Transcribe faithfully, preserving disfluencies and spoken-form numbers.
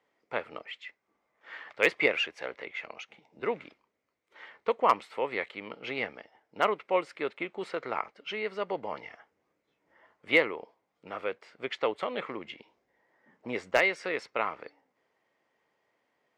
pewność. To jest pierwszy cel tej książki. Drugi to kłamstwo, w jakim żyjemy. Naród polski od kilkuset lat żyje w zabobonie. Wielu, nawet wykształconych ludzi, nie zdaje sobie sprawy,